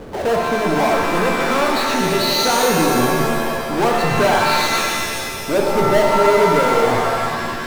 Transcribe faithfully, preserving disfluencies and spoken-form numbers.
Question mark. When it comes to deciding what's best, what's the best way to go,